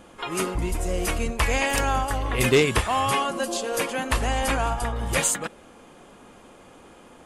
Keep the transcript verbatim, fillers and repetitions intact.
We'll be taking care of. Indeed. All the children thereof. Yes, but